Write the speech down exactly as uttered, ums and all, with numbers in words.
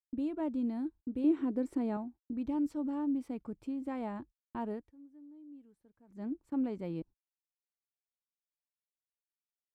बेबादिनो बे हादोरसायाव बिधान सभा बिसायख'थि जाया आरो थोंजोङै मिरु सोरखारजों सामलायजायो।